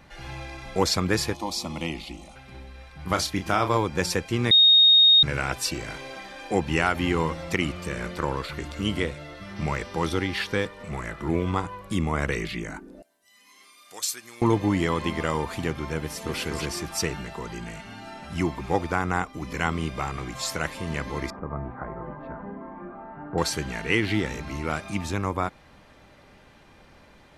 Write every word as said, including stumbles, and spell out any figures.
osamdeset osam režija, vaspitavao desetine generacija, objavio tri teatrološke knjige, Moje pozorište, Moja gluma i Moja režija. Posljednju ulogu je odigrao hiljadu devetsto šezdeset sedme. godine, Jug Bogdana u drami Banović Strahinja Borislava Mihajlovića. Posljednja režija je bila Ibsenova